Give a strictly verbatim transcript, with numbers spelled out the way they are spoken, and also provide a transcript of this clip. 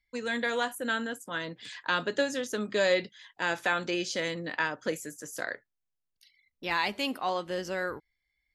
We learned our lesson on this one, uh, but those are some good uh, foundation uh, places to start. Yeah, I think all of those are